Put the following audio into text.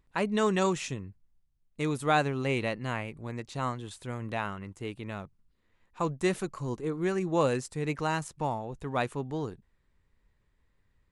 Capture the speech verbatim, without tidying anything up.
I'd no notion, it was rather late at night when the challenge was thrown down and taken up, how difficult it really was to hit a glass ball with a rifle bullet.